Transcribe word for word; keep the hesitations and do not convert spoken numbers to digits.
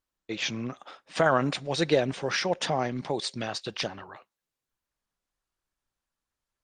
Farrand was again for a short time Postmaster General.